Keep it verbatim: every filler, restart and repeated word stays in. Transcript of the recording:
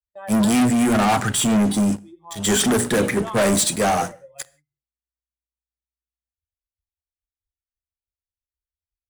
and give you an opportunity to just lift up your praise to God.